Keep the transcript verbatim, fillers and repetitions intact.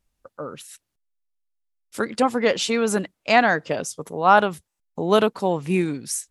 Earth. For, don't forget, she was an anarchist with a lot of political views.